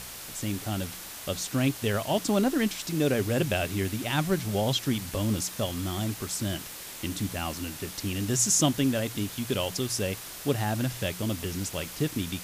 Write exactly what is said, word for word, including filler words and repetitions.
same kind of, of strength there. Also, another interesting note I read about here, the average Wall Street bonus fell nine percent in two thousand fifteen. And this is something that I think you could also say would have an effect on a business like Tiffany,